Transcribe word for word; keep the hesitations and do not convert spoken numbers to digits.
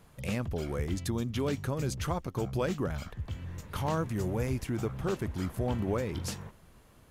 Ample ways to enjoy Kona's tropical playground. Carve your way through the perfectly formed waves.